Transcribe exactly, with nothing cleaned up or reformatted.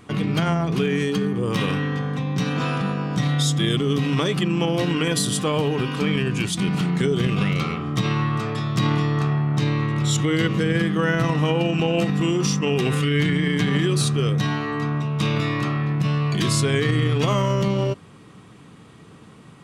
I cannot live up. Instead of making more mess, installed a cleaner just to cut and run. Square peg, round hole, more push, more fill stuff. It's a long